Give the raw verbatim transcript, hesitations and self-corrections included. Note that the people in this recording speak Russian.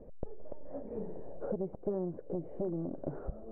Христианский фильм.